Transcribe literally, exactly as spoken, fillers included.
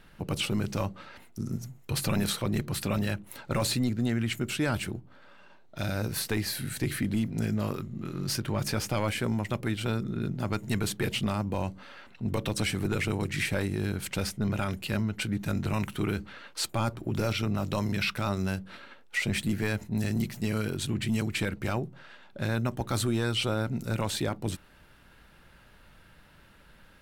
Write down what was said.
Popatrzymy to po stronie wschodniej, po stronie Rosji. Nigdy nie mieliśmy przyjaciół. W tej, w tej chwili no, sytuacja stała się, można powiedzieć, że nawet niebezpieczna, bo, bo to, co się wydarzyło dzisiaj wczesnym rankiem, czyli ten dron, który spadł, uderzył na dom mieszkalny, szczęśliwie nikt nie, z ludzi nie ucierpiał, no, pokazuje, że Rosja poz-